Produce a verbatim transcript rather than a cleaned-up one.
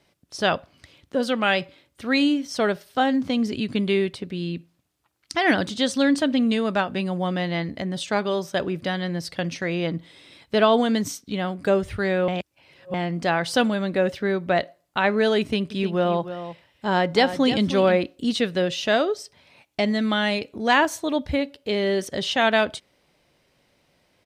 So those are my three sort of fun things that you can do to be, I don't know, to just learn something new about being a woman and, and the struggles that we've done in this country and that all women, you know, go through and uh, some women go through. But I really think you think will, you will uh, definitely, uh, definitely enjoy each of those shows. And then my last little pick is a shout out to